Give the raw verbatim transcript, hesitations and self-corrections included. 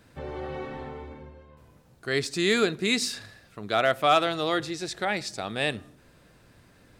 Grace to you and peace from God our Father and the Lord Jesus Christ. Amen.